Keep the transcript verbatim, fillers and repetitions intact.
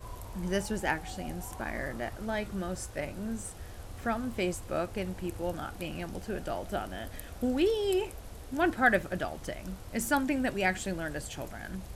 This was actually inspired, like most things, from Facebook and people not being able to adult on it. We, one part of adulting is something that we actually learned as children.